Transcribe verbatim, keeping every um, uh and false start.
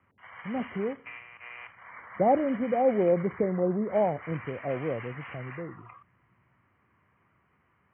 Isn't that cool? God entered our world the same way we all enter our world as a tiny baby.